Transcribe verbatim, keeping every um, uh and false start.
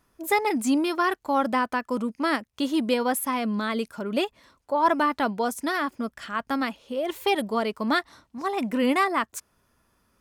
एकजना जिम्मेवार करदाताको रूपमा, केही व्यवसाय मालिकहरूले करबाट बच्न आफ्नो खातामा हेरफेर गरेकोमा मलाई घृणा लाग्छ।